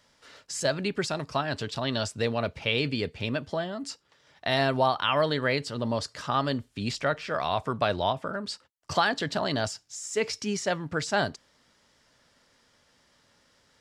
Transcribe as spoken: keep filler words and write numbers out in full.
seventy percent of clients are telling us they want to pay via payment plans. And while hourly rates are the most common fee structure offered by law firms, clients are telling us sixty-seven percent